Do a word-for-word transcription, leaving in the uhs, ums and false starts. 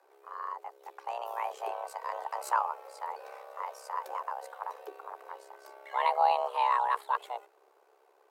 uh, the, the cleaning regimes, and, and so on. So, uh, it's, uh, yeah, that was quite a, quite a process. When I go in here, I would have to actually